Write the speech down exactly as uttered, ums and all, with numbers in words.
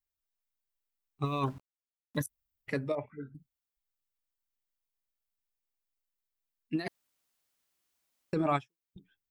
اه بس كانت بقى تامر عاشور.